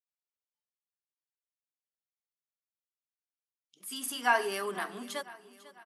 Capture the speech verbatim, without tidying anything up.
Sí, sí, Gaby, de una. Muchas